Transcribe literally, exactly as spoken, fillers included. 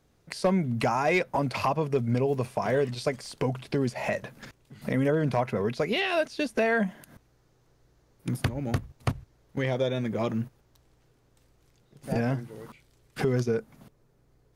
some guy on top of the middle of the fire that just like spoke through his head. And we never even talked about it. We're just like, yeah, that's just there. It's normal. We have that in the garden. Yeah. Who is it?